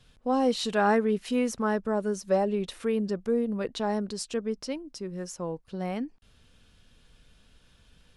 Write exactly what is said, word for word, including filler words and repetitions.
Why should I refuse my brother's valued friend a boon which I am distributing to his whole clan?